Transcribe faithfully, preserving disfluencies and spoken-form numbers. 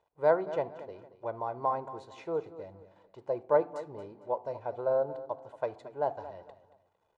Very gently, when my mind was assured again, did they break to me what they had learned of the fate of Leatherhead.